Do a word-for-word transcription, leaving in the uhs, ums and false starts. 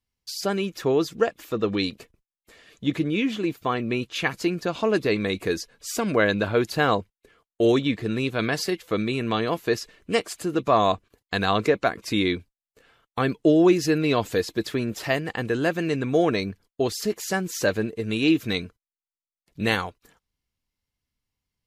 Sunny Tours rep for the week. You can usually find me chatting to holidaymakers somewhere in the hotel, or you can leave a message for me in my office next to the bar, and I'll get back to you. I'm always in the office between ten and eleven in the morning or six and seven in the evening. Now,